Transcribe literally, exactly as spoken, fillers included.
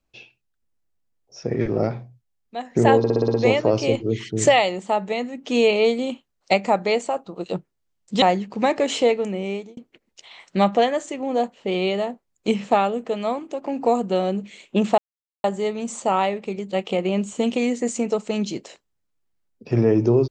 Sei lá. Mas sabendo Filosofar que, sobre o assunto. sério, sabendo que ele é cabeça dura. De verdade, como é que eu chego nele numa plena segunda-feira e falo que eu não tô concordando em fa- fazer o ensaio que ele tá querendo sem que ele se sinta ofendido? Ele é idoso?